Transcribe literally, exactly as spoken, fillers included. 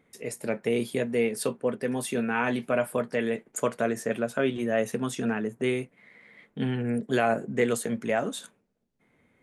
estrategias de soporte emocional y para fortale- fortalecer las habilidades emocionales de, mm, la, de los empleados.